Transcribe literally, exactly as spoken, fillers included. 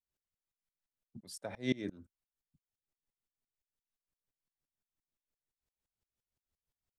مستحيل.